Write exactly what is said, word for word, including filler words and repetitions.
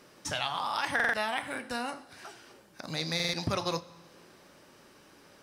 I said, oh, I heard that, I heard that. I mean, maybe you can put a little